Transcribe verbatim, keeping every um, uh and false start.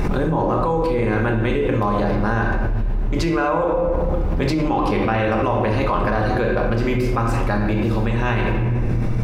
เอ้ยหมอว่าก็โอเคนะมันไม่ได้เป็นรอยใหญ่มากจริงๆแล้วจริงๆหมอเขียนใบรับรองไปให้ก่อนก็ได้ถ้าเกิดแบบมันจะมีบางสายการบินที่เขาไม่ให้